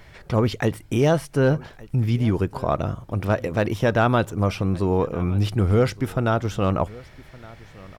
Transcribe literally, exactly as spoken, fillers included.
glaube ich, als erste einen Videorekorder. Und weil, weil ich ja damals immer schon so ähm, nicht nur hörspielfanatisch, sondern auch